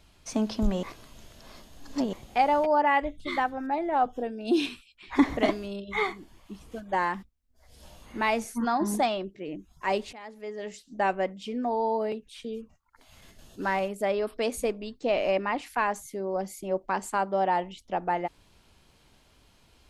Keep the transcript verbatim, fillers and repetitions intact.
cinco e meia. Aí. Era o horário que dava melhor para mim, para mim estudar. Mas não uhum. sempre. Aí às vezes eu estudava de noite. Mas aí eu percebi que é, é mais fácil, assim, eu passar do horário de trabalhar.